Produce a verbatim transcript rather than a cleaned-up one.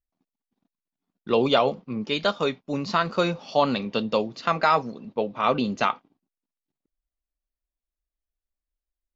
老友唔記得去半山區漢寧頓道參加緩步跑練習